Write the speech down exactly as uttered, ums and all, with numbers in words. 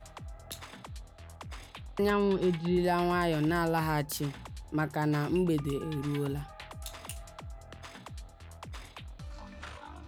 Anyanwụ ejirila nwayọọ na-alaghachi maka na mgbede eruola.